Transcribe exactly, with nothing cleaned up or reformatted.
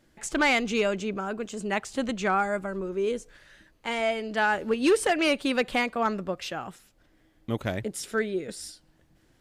next to my N G O G mug, which is next to the jar of our movies. And uh, what you sent me, Akiva, can't go on the bookshelf. Okay. It's for use.